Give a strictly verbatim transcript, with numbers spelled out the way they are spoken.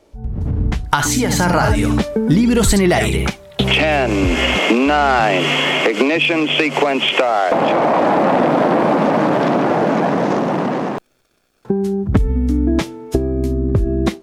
Así es a Radio. Libros en el aire. ten, nueve, ignition sequence start.